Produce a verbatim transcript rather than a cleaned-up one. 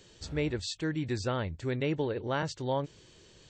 made of sturdy design to enable it last long.